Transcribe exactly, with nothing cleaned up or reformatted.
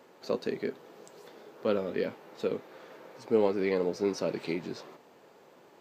so I'll take it. But uh, yeah, so let's move on to the animals inside the cages.